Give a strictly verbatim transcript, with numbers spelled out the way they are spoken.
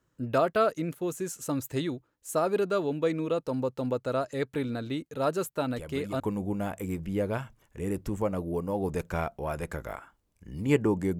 ಟಾಟಾ ಇನ್ಫೋಸಿಸ್ ಸಂಸ್ಥೆಯು ಸಾವಿರದ ಒಂಬೈನೂರ ತೊಂಬತ್ತೊಂಬತ್ತರ ಏಪ್ರಿಲ್ನಲ್ಲಿ ರಾಜಸ್ಥಾನಕ್ಕೆ kunuguna igithiaga rĩrĩ tũbana guo no gũtheka wathekaga niĩ ndũngĩ